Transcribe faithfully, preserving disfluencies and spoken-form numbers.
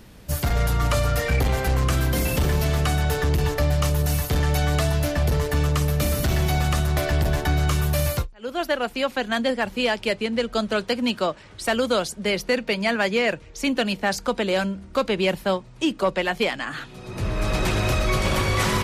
Saludos de Rocío Fernández García, que atiende el control técnico. Saludos de Esther Peñal Bayer. Sintonizas Cope León, Cope Bierzo y Cope Laciana.